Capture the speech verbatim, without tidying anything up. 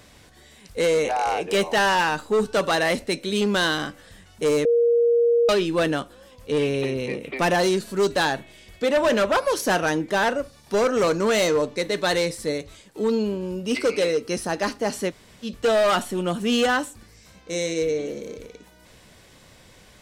eh, claro. que está justo para este clima eh, y bueno, eh, sí, sí, sí. para disfrutar. Pero bueno, vamos a arrancar por lo nuevo, ¿qué te parece? Un disco sí. que, que sacaste hace poquito, hace unos días, eh,